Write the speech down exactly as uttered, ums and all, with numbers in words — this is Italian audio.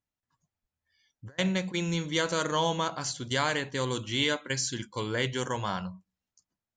Venne quindi inviato a Roma a studiare teologia presso il Collegio Romano.